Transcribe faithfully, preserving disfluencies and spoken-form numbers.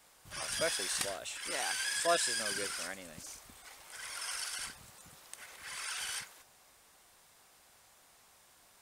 Especially slush. Yeah. Slush is no good for anything.